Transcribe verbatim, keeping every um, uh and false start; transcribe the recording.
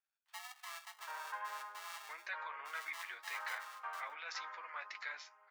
Cuenta con una biblioteca, aulas informáticas,